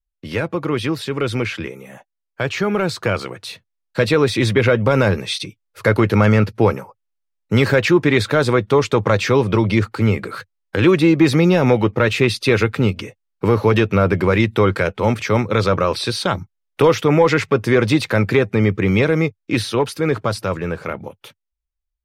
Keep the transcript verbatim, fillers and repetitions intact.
Я погрузился в размышления. О чем рассказывать? Хотелось избежать банальностей. В какой-то момент понял. Не хочу пересказывать то, что прочел в других книгах. Люди и без меня могут прочесть те же книги. Выходит, надо говорить только о том, в чем разобрался сам. То, что можешь подтвердить конкретными примерами из собственных поставленных работ.